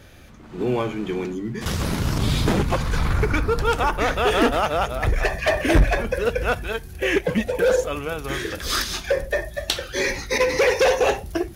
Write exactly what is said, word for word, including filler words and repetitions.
농아준 정원님. Mi te salve,